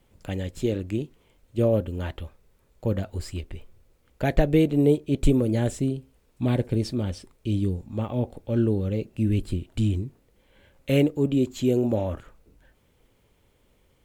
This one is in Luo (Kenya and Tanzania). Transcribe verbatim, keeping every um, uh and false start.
kanyachiel gi jood ng'ato koda osiepe. Kata bed ni itimo nyasi mar Krismas e yo ma ok oluwore gi weche din, en odiechieng' mor.